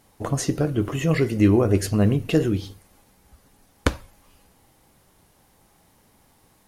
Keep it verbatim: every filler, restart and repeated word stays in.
Principal de plusieurs jeux vidéo avec son ami Kazooie.